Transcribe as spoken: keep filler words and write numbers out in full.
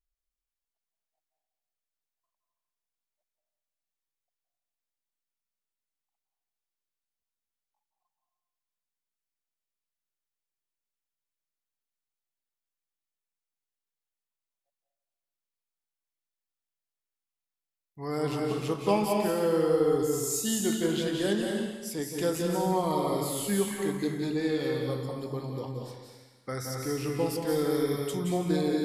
Ouais, je, je pense que si le P S G gagne, c'est quasiment euh, sûr que Dembélé euh, va prendre le ballon d'or. Parce que je pense que tout le monde est